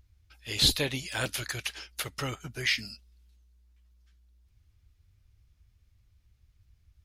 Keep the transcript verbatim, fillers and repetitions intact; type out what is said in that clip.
A steady advocate for prohibition.